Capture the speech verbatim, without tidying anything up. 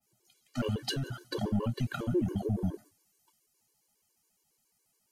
Alte Dramatiker in Rom.